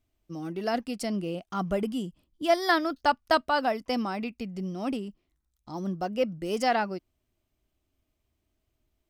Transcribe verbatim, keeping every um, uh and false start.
Modular ಕಿಚನ್‌ಗೆ ಆ ಬಡಗಿ ಎಲ್ಲನೂ ತಪ್ ತಪ್ಪಾಗ್ ಅಳತೆ ಮಾಡಿಟ್ಟಿದ್ದಿನ್ ನೋಡಿ ಅವ್ನ್ ಬಗ್ಗೆ ಬೇಜಾರಾಗೋಯ್ತು.